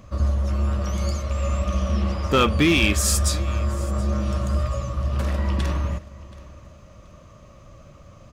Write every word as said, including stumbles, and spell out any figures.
The Beast.